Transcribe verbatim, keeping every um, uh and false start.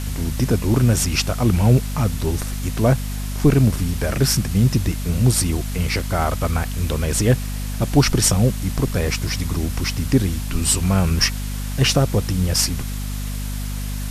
do ditador nazista alemão Adolf Hitler foi removida recentemente de um museu em Jakarta, na Indonésia, após pressão e protestos de grupos de direitos humanos. A estátua tinha sido